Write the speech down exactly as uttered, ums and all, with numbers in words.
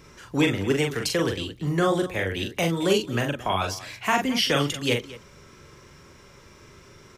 Women with infertility, nulliparity, and late menopause have been shown to be at